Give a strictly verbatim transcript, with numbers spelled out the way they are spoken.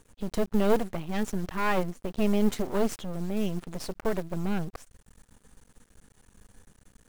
He took note of the handsome tithes that came into Oyster le Main for the support of the monks.